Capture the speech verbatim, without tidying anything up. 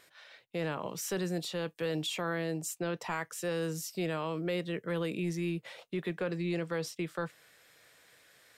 you know, citizenship, insurance, no taxes, you know, made it really easy. You could go to the university for